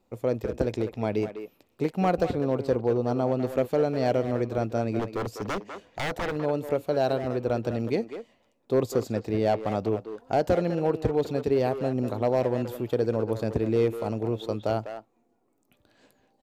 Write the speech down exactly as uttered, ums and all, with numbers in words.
Profile ಅಂತ ಇರುತ್ತಲ್ಲ click ಮಾಡಿ. ಕ್ಲಿಕ್ ಮಾಡಿದ ತಕ್ಷಣ ನೋಡ್ತಾ ಇರ್ಬೋದು ನನ್ನ ಒಂದು ಪ್ರೊಫೈಲನ್ನು ಯಾರು ನೋಡಿದ್ರ ಅಂತ ನನಗೆ ಇಲ್ಲಿ ತೋರಿಸ್ತಿದೆ. ಆ ಥರ ನಿಮ್ಮ ಒಂದು ಪ್ರೊಫೈಲ್ ಯಾರು ನೋಡಿದ್ರ ಅಂತ ನಿಮಗೆ ತೋರಿಸೋ ಸ್ನೇಹಿತರೆ ಈ ಆ್ಯಪ್ ಅನ್ನೋದು. ಆ ಥರ ನಿಮ್ಗೆ ನೋಡ್ತಿರ್ಬೋದು ಸ್ನೇಹಿತರೆ ಈ ಆ್ಯಪ್ನಲ್ಲಿ ನಿಮ್ಗೆ ಹಲವಾರು ಒಂದು ಫ್ಯೂಚರ್ ಇದೆ ನೋಡ್ಬೋದು ಸ್ನೇಹಿತರೆ. ಇಲ್ಲಿ ಫನ್ ಗ್ರೂಪ್ಸ್ ಅಂತ